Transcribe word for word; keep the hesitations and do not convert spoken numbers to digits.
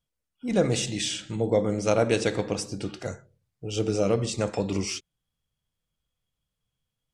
Ile myślisz, mogłabym zarabiać jako prostytutka, żeby zarobić na podróż?